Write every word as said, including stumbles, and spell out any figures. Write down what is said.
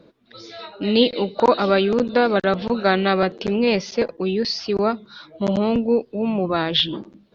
Ni uko Abayuda baravugana bati Mbese uyu si wa muhungu w'umubaji